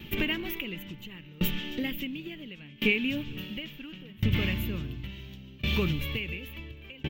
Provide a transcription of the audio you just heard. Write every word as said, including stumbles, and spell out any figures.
Esperamos que al escucharlos, la semilla del Evangelio dé fruto en su corazón. Con ustedes, el